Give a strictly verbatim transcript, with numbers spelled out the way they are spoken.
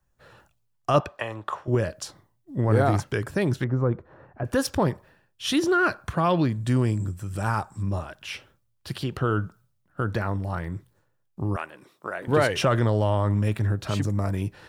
up and quit one yeah. of these big things, because like at this point, she's not probably doing that much to keep her, her downline running, right? Right. Just chugging along, making her tons she, of money.